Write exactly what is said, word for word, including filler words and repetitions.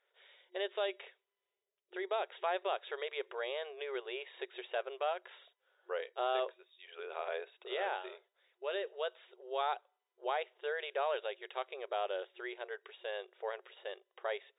And it's like three bucks, five bucks, or maybe a brand new release, six or seven bucks. Right. Uh, six is usually the highest. Yeah. What it? What's why? Why thirty dollars? Like, you're talking about a three hundred percent, four hundred percent price